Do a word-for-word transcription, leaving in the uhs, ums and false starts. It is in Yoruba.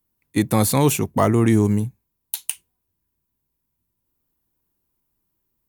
Ìtànṣán òṣùpá lórí omi.